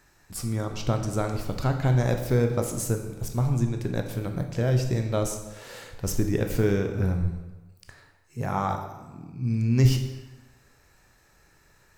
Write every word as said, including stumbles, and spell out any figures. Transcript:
zu mir am Stand, die sagen, ich vertrage keine Äpfel, was ist denn, was machen Sie mit den Äpfeln? Dann erkläre ich denen das, dass wir die Äpfel ähm, ja nicht